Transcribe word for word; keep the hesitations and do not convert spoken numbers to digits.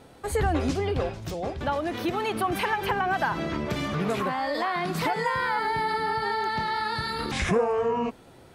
사실은 입을 일이 없죠. 나 오늘 기분이 좀 찰랑찰랑하다. 찰랑찰랑.